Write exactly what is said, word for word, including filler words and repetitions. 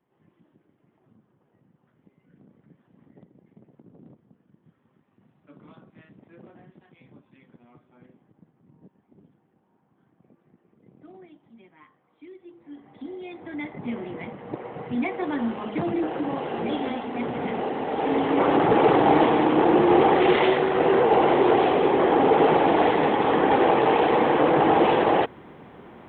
ろくばん線通過電車にご注意ください。当駅では終日禁煙となっております。皆様のご協力をお願いいたします。